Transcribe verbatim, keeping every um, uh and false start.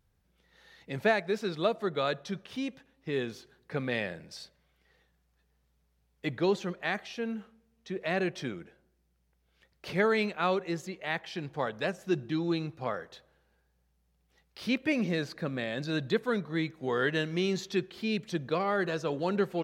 In fact, this is love for God to keep His commands. It goes from action to attitude. Carrying out is the action part. That's the doing part. Keeping His commands is a different Greek word, and it means to keep, to guard as a wonderful